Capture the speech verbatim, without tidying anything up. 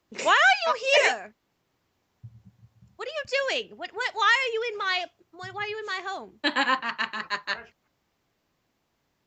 Why are you here? What are you doing? What? What? Why are you in my? Why are you in my home?